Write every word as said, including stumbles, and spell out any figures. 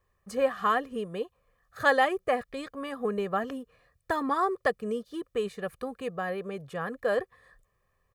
مجھے حال ہی میں خلائی تحقیق میں ہونے والی تمام تکنیکی پیش رفتوں کے بارے میں جان کر